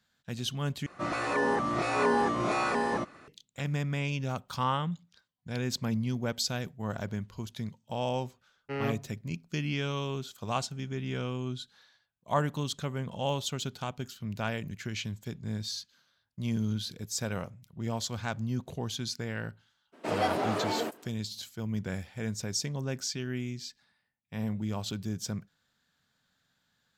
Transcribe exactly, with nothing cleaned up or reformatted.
I just went to M M A dot com. That is my new website where I've been posting all my technique videos, philosophy videos, articles covering all sorts of topics from diet, nutrition, fitness, news, et cetera. We also have new courses there. Uh, we just finished filming the Head Inside Single Leg series, and we also did some